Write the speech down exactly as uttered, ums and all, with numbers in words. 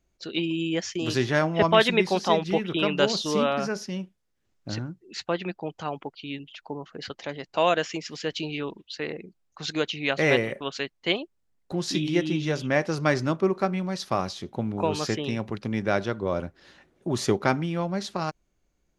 E assim, Você já é um você homem pode me contar um bem-sucedido, pouquinho da acabou, simples sua. assim. Você, Aham. você pode me contar um pouquinho de como foi sua trajetória, assim, se você atingiu, você conseguiu atingir as metas que É, você tem? consegui atingir as E metas, mas não pelo caminho mais fácil, como como você tem a assim? oportunidade agora. O seu caminho é o mais fácil.